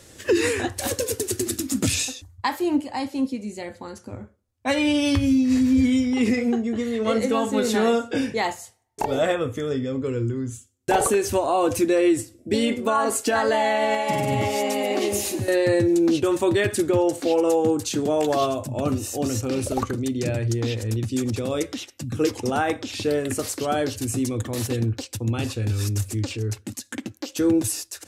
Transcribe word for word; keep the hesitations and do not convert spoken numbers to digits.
I think I think you deserve one score. Hey, you give me one it, score it for really sure. Nice. Yes. But I have a feeling I'm gonna lose. That's it for our today's Beatbox Challenge. And don't forget to go follow Chihuahua on on her social media here. And if you enjoy, click like, share, and subscribe to see more content from my channel in the future. Chunks.